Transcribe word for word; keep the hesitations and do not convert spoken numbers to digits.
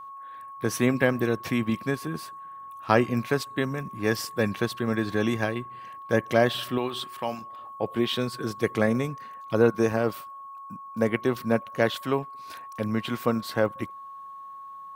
At the same time, there are three weaknesses. High interest payment. Yes, the interest payment is really high. The cash flows from operations is declining. Other they have negative net cash flow, and mutual funds have declined.